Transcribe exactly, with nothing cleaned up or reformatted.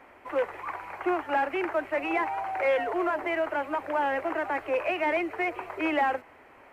Pues Chus Lardín conseguía el uno a cero tras una jugada de contraataque egarense y Lardín